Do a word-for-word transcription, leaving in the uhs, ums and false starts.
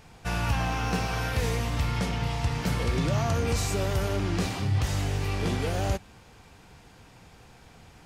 I listen.